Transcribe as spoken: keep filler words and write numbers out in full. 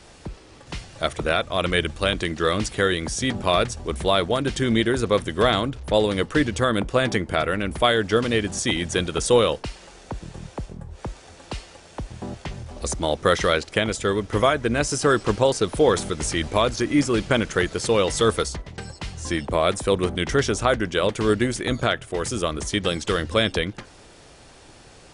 After that, automated planting drones carrying seed pods would fly one to two meters above the ground, following a predetermined planting pattern, and fire germinated seeds into the soil. A small pressurized canister would provide the necessary propulsive force for the seed pods to easily penetrate the soil surface. Seed pods filled with nutritious hydrogel to reduce impact forces on the seedlings during planting